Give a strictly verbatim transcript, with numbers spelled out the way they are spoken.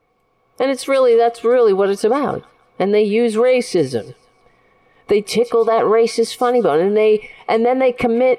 And it's really, that's really what it's about. And they use racism. They tickle that racist funny bone, and they, and then they commit